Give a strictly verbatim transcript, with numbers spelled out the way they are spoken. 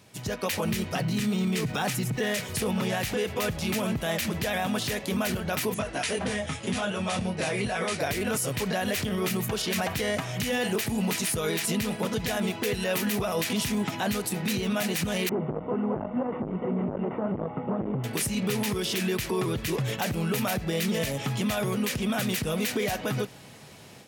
Check up on me, pàdí mi, mi ò bá ti tẹ́. So mo yà gbé bọ́dì one time. Mo jára mọ́ṣẹ́ kí n má lọ dákó bàtà fẹ́gbẹ́. Kí n má lọ máa mu gàrí láàárọ̀ gàrí lọ́sàn-án kó dalẹ́ kí n ronú bó ṣe máa jẹ́. Díẹ̀ ló kù mo ti sọ̀rọ̀ ìtinú nǹkan tó já mi pé lẹ́ olúwa ò kí ń ṣú. I know to be a man is not a day. Olúwa bless me, tèmi náà lè tọ̀nà pọ́nì. Kò sí ibẹ̀ wúro ṣe lè korò tó. Adùn ló máa gbẹ̀yìn ẹ̀. Kí n má ronú kí n má mi kàn wípé apẹ́ tó.